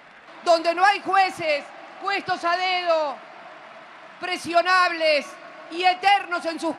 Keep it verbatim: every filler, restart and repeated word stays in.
donde no hay jueces puestos a dedo, presionables y eternos en sus